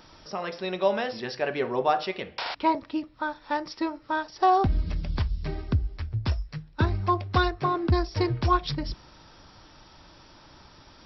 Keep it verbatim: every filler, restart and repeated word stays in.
Sound like Selena Gomez? You just gotta be a robot chicken. Can't keep my hands to myself. I hope my mom doesn't watch this.